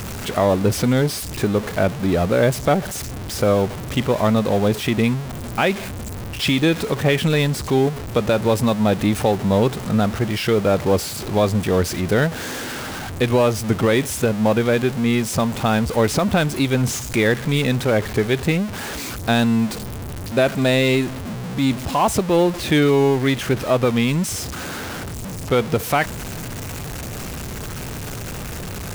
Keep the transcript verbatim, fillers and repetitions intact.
our listeners to look at the other aspects. So people are not always cheating. I cheated occasionally in school, but that was not my default mode, and I'm pretty sure that was wasn't yours either. It was the grades that motivated me sometimes, or sometimes even scared me into activity, and that may be possible to reach with other means, but the fact